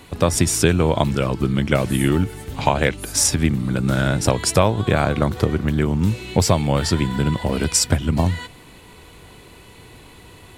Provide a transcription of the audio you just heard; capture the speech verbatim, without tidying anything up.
Da Sissel og andre albumet Glade Jul har helt svimlende salgstall. Vi er langt over millionen. Og samme år så vinner hun årets Spellemann.